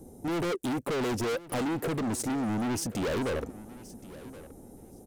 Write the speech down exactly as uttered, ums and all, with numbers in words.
പിന്നീട് ഈ കോളേജ് അലിഗഡ് മുസ്ലിം യൂണിവേഴ്സിറ്റിയായി വളർന്നു.